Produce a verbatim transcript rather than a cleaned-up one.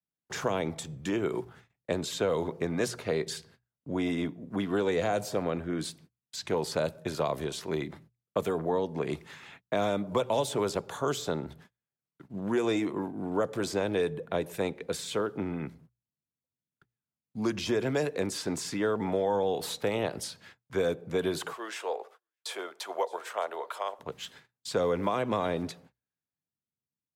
trying to do. And so in this case, we we really had someone whose skill set is obviously otherworldly, um, but also as a person really represented, I think, a certain legitimate and sincere moral stance that that is crucial to, to what we're trying to accomplish. So in my mind,